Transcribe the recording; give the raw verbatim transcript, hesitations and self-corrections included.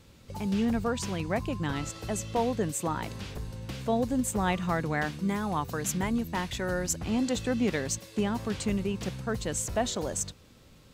and universally recognized as Fold and Slide. Fold and Slide hardware now offers manufacturers and distributors the opportunity to purchase specialist